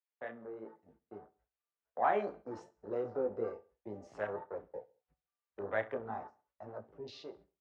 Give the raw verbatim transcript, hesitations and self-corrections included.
family and team. Why is Labor Day being celebrated? To recognize and appreciate